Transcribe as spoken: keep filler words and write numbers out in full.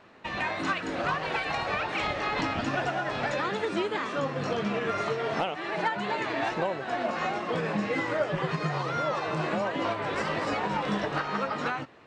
How do they do that? I don't know. Normal.